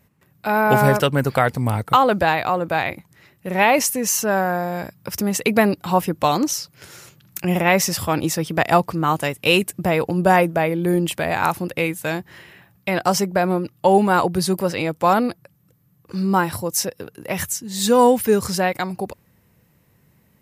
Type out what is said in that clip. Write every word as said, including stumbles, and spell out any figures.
Uh, of heeft dat met elkaar te maken? Allebei, allebei. Rijst is, uh, of tenminste, ik ben half Japans. En rijst is gewoon iets wat je bij elke maaltijd eet. Bij je ontbijt, bij je lunch, bij je avondeten. En als ik bij mijn oma op bezoek was in Japan, mijn god, echt zoveel gezeik aan mijn kop.